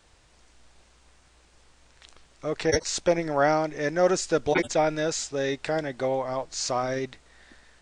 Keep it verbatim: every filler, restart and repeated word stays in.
Okay, it's spinning around, and notice the blades on this, they kind of go outside